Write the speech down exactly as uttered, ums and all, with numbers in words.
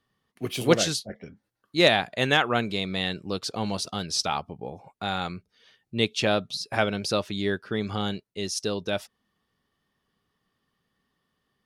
which is which what I is, expected. Yeah, and that run game, man, looks almost unstoppable. Um, Nick Chubb's having himself a year. Kareem Hunt is still definitely